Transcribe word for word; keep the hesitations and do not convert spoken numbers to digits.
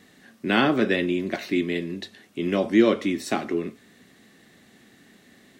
Na fydden ni'n gallu mynd i nofio dydd Sadwrn.